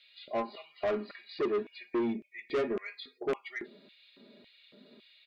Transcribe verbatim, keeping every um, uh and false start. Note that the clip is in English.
are sometimes considered to be degenerate or drink.